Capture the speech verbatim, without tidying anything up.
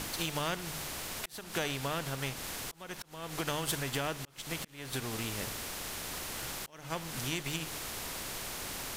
ईमान किस्म का ईमान हमें हमारे तमाम गुनाहों से निजात बख्शने के लिए ज़रूरी है। और हम ये भी